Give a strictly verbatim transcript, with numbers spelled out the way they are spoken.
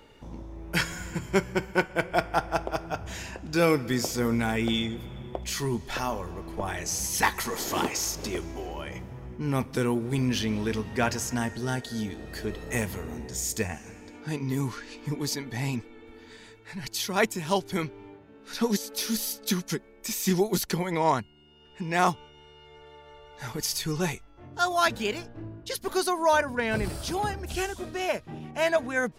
Don't be so naive. True power requires sacrifice, dear boy. Not that a whinging little gutter snipe like you could ever understand. I knew he was in pain, and I tried to help him, but I was too stupid to see what was going on. And now, now it's too late. Oh, I get it. Just because I ride around in a giant mechanical bear, and I wear a